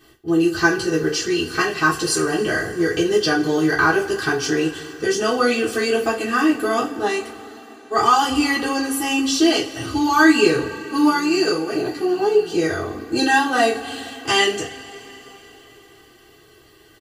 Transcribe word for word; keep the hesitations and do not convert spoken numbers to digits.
when you come to the retreat, you kind of have to surrender. You're in the jungle, you're out of the country. There's nowhere you, for you to fucking hide, girl. Like, we're all here doing the same shit. Who are you? Who are you? Wait, I kind of like you. You know, like, and